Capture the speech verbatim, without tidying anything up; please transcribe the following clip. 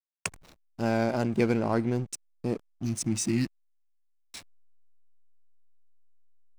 uh, and give it an argument, it lets me see it.